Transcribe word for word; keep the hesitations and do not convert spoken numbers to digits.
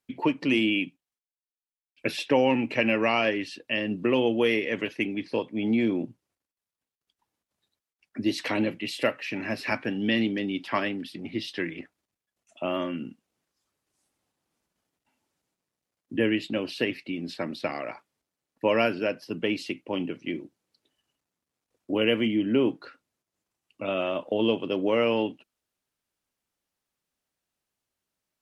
quickly a storm can arise and blow away everything we thought we knew. This kind of destruction has happened many, many times in history. Um, there is no safety in samsara. For us, that's the basic point of view. Wherever you look, uh, all over the world,